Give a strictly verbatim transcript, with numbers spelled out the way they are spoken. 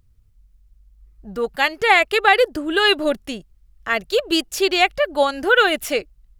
দোকানটা একেবারে ধুলোয় ভর্তি আর কি বিচ্ছিরী একটা গন্ধ রয়েছে।